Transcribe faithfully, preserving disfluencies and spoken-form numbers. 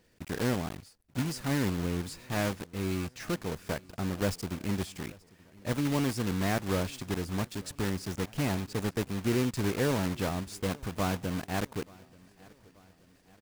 major airlines. These hiring waves have a trickle effect on the rest of the industry. Everyone is in a mad rush to get as much experience as they can so that they can get into the airline jobs that provide them adequate